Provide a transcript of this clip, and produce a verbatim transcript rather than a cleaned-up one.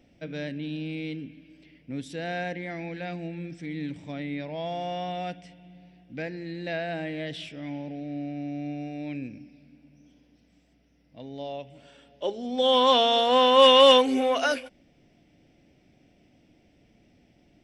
بنين نسارع لهم في الخيرات بل لا يشعرون. الله الله أكبر.